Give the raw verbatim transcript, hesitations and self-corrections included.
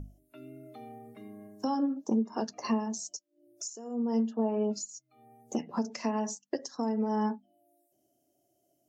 von dem Podcast Soul Mind Waves, der Podcast für Träumer